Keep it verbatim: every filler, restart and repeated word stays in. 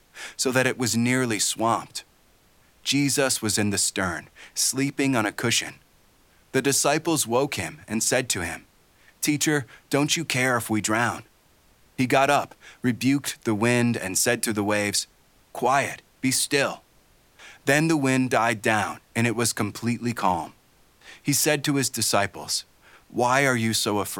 so that it was nearly swamped. Jesus was in the stern, sleeping on a cushion. The disciples woke him and said to him, "Teacher, don't you care if we drown?" He got up, rebuked the wind, and said to the waves, "Quiet, be still." Then the wind died down, and it was completely calm. He said to his disciples, "Why are you so afraid?"